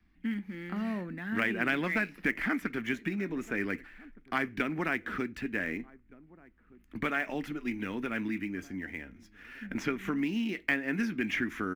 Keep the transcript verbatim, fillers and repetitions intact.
Mm-hmm. Oh, nice. Right, and I love that the concept of just being able to say, like, I've done what I could today, but I ultimately know that I'm leaving this in your hands. And so for me, and, and this has been true for